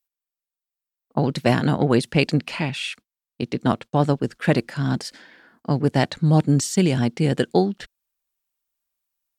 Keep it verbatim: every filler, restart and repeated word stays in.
Old Werner always paid in cash. He did not bother with credit cards or with that modern silly idea that all